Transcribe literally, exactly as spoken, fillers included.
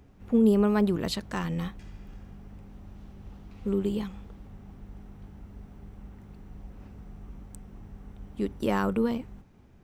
พรุ่งนี้มันวันอยู่ราชการนะรู้หรือยังหยุดยาวด้วย